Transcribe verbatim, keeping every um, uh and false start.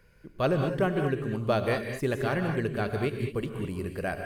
பல நூற்றாண்டுகளுக்கு முன்பாக சில காரணங்களுக்காகவே இப்படி கூறியிருக்கிறார்.